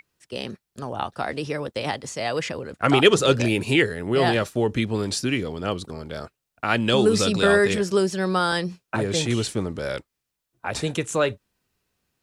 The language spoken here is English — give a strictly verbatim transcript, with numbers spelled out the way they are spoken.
game in the wild card to hear what they had to say. I wish I would have. I mean, it was ugly in here, and we yeah. only have four people in the studio when that was going down. I know Lucy it was ugly Burge out there. was losing her mind. I yeah, think, she was feeling bad. I think it's like